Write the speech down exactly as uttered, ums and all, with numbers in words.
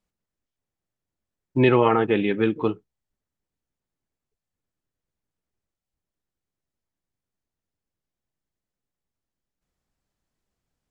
निर्वाणा के लिए बिल्कुल।